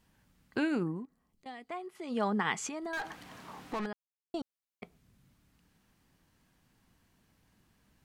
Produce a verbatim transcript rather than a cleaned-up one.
oo 的单字有哪些呢？我们来